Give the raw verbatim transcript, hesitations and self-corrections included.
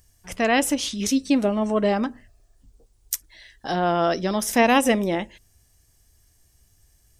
které se šíří tím vlnovodem uh, ionosféra Země.